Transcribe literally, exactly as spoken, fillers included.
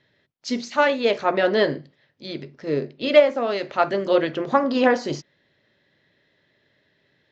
집 사이에 가면은 이 그 일에서 받은 거를 좀 환기할 수 있,